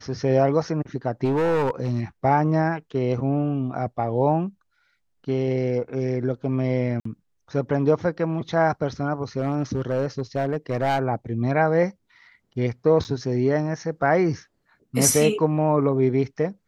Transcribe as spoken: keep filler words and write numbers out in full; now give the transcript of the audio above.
Sucedió algo significativo en España, que es un apagón, que eh, lo que me sorprendió fue que muchas personas pusieron en sus redes sociales que era la primera vez que esto sucedía en ese país. No sé Sí, cómo lo viviste.